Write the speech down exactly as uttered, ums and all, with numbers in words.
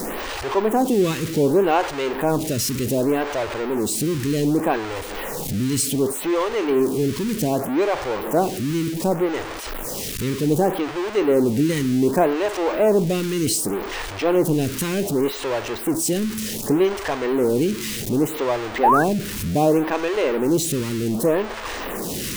Il-Komitat huwa ikkoordinat mill-Kap tas-Segretarjat tal-Prim Ministru Glenn Micallef bl-istruzzjoni li l-Kumitat jirrapporta lill-Kabinett. Il-Komitat jinkludi lil Glenn Micallef u erba' ministri: Jonathan Attard, Ministru għall-Ġustizzja, Clint Camilleri, Ministru għall-Impjegar, Byron Camilleri, Ministru għall-Intern,